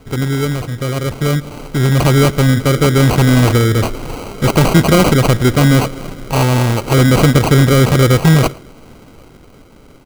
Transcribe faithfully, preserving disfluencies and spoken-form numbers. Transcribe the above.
tener viviendas en toda la región y de unas ayudas por importe de once millones de euros. Estas cifras, si las aplicamos a, a la inversión per se dentro de esas regiones,